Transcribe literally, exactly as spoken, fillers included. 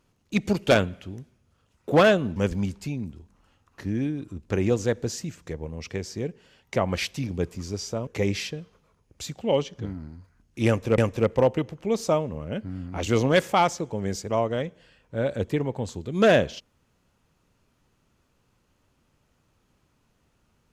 E, portanto, quando, admitindo que para eles é pacífico, é bom não esquecer que há uma estigmatização, queixa psicológica hum. entre, entre a própria população, não é? Hum. Às vezes não é fácil convencer alguém a, a ter uma consulta, mas